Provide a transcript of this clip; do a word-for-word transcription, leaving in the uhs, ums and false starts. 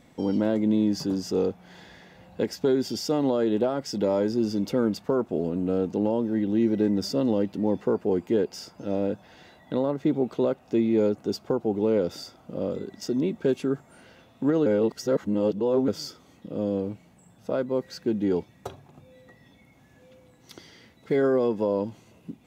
When manganese is uh, exposed to sunlight, it oxidizes and turns purple, and uh, the longer you leave it in the sunlight, the more purple it gets. Uh, and a lot of people collect the uh, this purple glass. Uh, it's a neat picture. Really, it looks there from the lowest. Uh, five bucks, good deal. Pair of uh,